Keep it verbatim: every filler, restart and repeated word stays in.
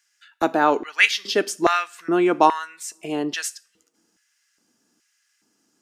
about relationships, love, familial bonds, and just